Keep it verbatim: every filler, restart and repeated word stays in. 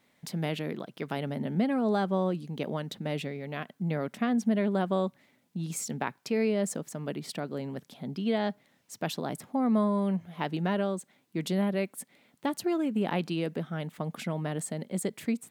to measure like your vitamin and mineral level. You can get one to measure your na- neurotransmitter level, yeast and bacteria. So if somebody's struggling with candida, specialized hormone, heavy metals, your genetics, that's really the idea behind functional medicine, is it treats